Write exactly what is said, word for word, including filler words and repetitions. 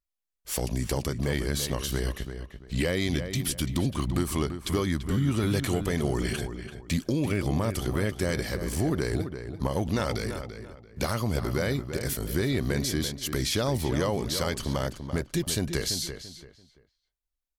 Valt niet altijd mee, hè, 's nachts werken. Jij in het diepste donker buffelen, terwijl je buren lekker op één oor liggen. Die onregelmatige werktijden hebben voordelen, maar ook nadelen. Daarom hebben wij, de F N V en Mensis, speciaal voor jou een site gemaakt met tips en tests.